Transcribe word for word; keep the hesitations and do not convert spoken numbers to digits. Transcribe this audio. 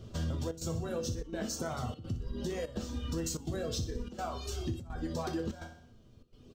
and bring some real shit next time. Yeah, bring some real shit. Yo, you got you by your back.